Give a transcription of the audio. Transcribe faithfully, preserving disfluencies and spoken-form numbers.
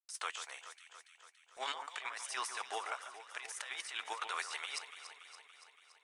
Сточный. У ног примостился ворон, представитель гордого семейства.